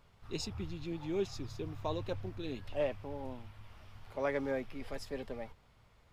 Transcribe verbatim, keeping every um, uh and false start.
Esse pedidinho de hoje, você me falou que é para um cliente. É, para um colega meu aí que faz feira também.